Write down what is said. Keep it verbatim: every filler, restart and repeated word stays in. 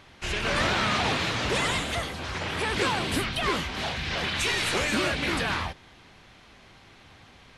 Here goes! Way to let me down!